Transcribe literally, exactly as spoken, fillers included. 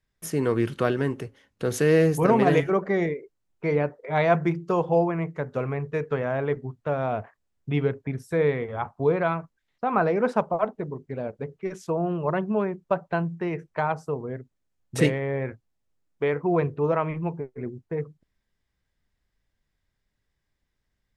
sino virtualmente. Entonces, Bueno, me también es, alegro que, que ya hayas visto jóvenes que actualmente todavía les gusta divertirse afuera. O sea, me alegro esa parte porque la verdad es que son, ahora mismo es bastante escaso ver, sí, ver, ver juventud ahora mismo que le guste